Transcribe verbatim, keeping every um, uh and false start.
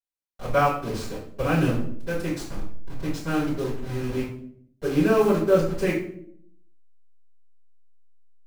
about this stuff. But I know that takes time. It takes time to build community. But you know what it doesn't take